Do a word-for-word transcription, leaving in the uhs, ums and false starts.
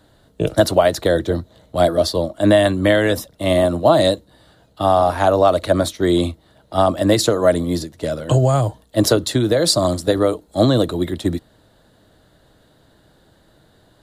Yeah. That's Wyatt's character, Wyatt Russell. And then Meredith and Wyatt uh, had a lot of chemistry, um, and they started writing music together. Oh, wow. And so two of their songs, they wrote only like a week or two before.